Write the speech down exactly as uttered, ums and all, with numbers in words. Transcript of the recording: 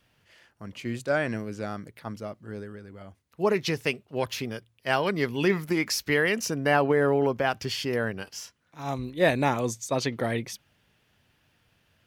on Tuesday, and it was um, it comes up really, really well. What did you think watching it, Alan? You've lived the experience, and now we're all about to share in it. Um, yeah, no, it was such a great experience.